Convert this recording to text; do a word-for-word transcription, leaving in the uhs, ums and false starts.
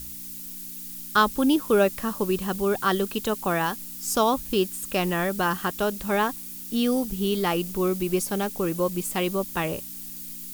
আপুনি সুৰক্ষা সুবিধাবোৰ আলোকিত কৰা ছ ফিট স্কেনাৰ বা হাতত ধৰা ইউ ভি লাইটবোৰ বিবেচনা কৰিব বিচাৰিব পাৰে।